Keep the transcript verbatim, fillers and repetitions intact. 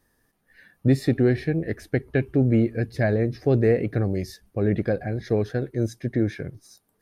This situation expected to be a challenge for their economies, political and social institutions.